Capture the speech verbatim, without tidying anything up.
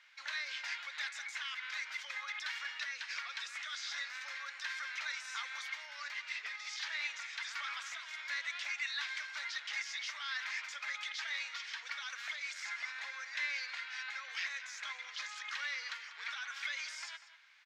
But that's a topic for a different day, a discussion for a different place. I was born in these chains, despite my self-medicated lack of education. Tried to make a change without a face or a name. No headstone, just a grave without a face.